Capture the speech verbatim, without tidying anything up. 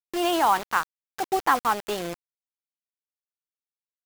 พี่ไม่ย้อนค่ะก็พูดตามความจริง